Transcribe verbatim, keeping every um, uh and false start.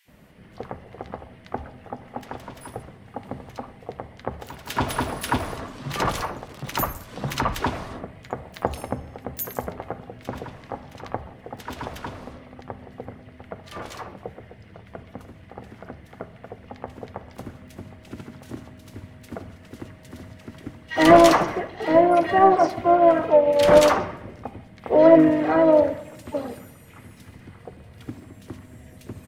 When I was